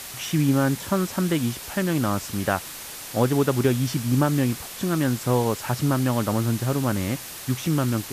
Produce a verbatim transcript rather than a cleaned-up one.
육십이만 천삼백이십팔 명이 나왔습니다. 어제보다 무려 이십이만 명이 폭증하면서 사십만 명을 넘어선 지 하루 만에 육십만 명대